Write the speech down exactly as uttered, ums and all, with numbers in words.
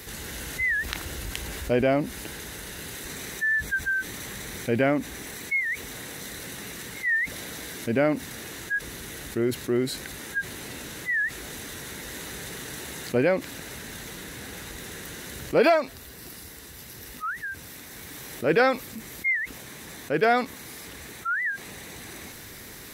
Lay down. Lay down. Lay down. Bruce, Bruce. Lay down. Lay down. Lay down. Lay down.